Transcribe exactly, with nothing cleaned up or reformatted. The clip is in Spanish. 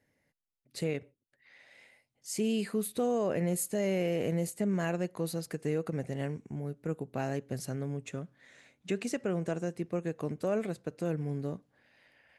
Sí. Sí, justo en este, en este mar de cosas que te digo que me tenían muy preocupada y pensando mucho, yo quise preguntarte a ti porque con todo el respeto del mundo,